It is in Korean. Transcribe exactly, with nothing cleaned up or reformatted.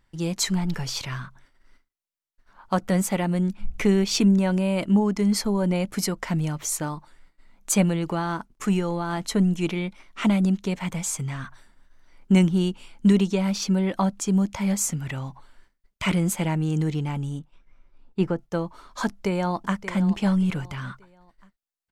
이게 중한 것이라. 어떤 사람은 그 심령의 모든 소원에 부족함이 없어 재물과 부요와 존귀를 하나님께 받았으나 능히 누리게 하심을 얻지 못하였으므로 다른 사람이 누리나니 이것도 헛되어 악한 병이로다.